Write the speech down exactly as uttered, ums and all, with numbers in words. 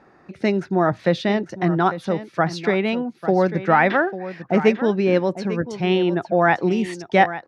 make things more efficient more and not efficient so frustrating, not so frustrating for the driver, for the driver. I think we'll be able to retain we'll or at least get